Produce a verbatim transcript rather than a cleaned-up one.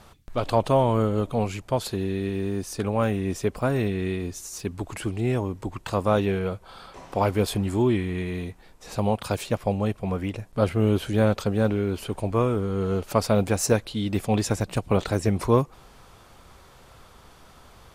Bah, trente ans, euh, quand j'y pense, c'est c'est loin et c'est près. Et c'est beaucoup de souvenirs, euh, beaucoup de travail euh, pour arriver à ce niveau. Et c'est vraiment très fier pour moi et pour ma ville. Bah, je me souviens très bien de ce combat euh, face à un adversaire qui défendait sa ceinture pour la treizième fois.